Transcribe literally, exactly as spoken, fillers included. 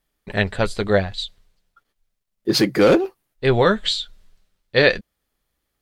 and cuts the grass. Is it good? It works. It